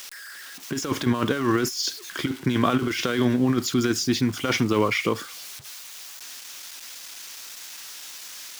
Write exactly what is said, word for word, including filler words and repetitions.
Bis auf den Mount Everest glückten ihm alle Besteigungen ohne zusätzlichen Flaschensauerstoff.